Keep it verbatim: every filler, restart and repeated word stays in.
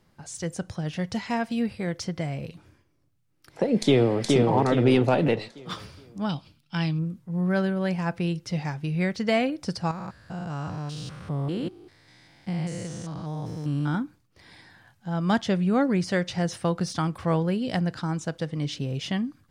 It's a pleasure to have you here today. Thank you. It's an honor to be invited. Well, I'm really, really happy to have you here today to talk. Uh, uh, much of your research has focused on Crowley and the concept of initiation.